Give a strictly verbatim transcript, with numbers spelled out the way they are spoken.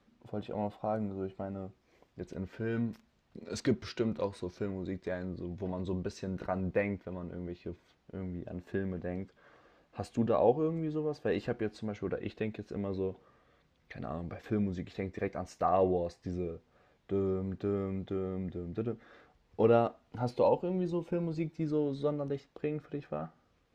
wollte ich auch mal fragen, so ich meine, jetzt in Filmen, es gibt bestimmt auch so Filmmusik, die einen so, wo man so ein bisschen dran denkt, wenn man irgendwelche irgendwie an Filme denkt. Hast du da auch irgendwie sowas? Weil ich habe jetzt zum Beispiel, oder ich denke jetzt immer so, keine Ahnung, bei Filmmusik, ich denke direkt an Star Wars, diese düm, düm, düm, düm, düm. Oder hast du auch irgendwie so Filmmusik, die so sonderlich prägend für dich war?